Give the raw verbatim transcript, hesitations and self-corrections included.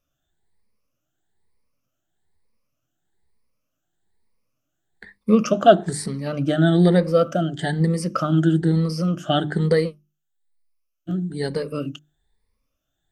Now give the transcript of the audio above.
Yo, çok haklısın. Yani genel olarak zaten kendimizi kandırdığımızın farkındayım ya da